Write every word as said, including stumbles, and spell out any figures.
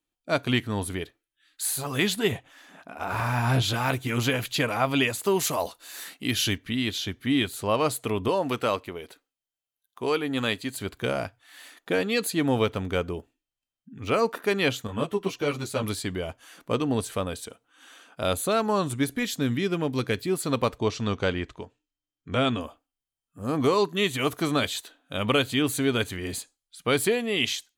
— окликнул зверь. «Слышь ты, а Жаркий уже вчера в лес-то ушел». И шипит, шипит, слова с трудом выталкивает. Коли не найти цветка, конец ему в этом году. Жалко, конечно, но тут уж каждый сам за себя, подумалось Афанасию. А сам он с беспечным видом облокотился на подкошенную калитку. Да ну. ну голод не тетка, значит. Обратился, видать, весь. Спасение ищет.